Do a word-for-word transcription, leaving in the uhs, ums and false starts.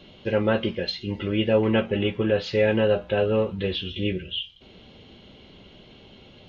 dramáticas, incluida una película, se han adaptado de sus libros.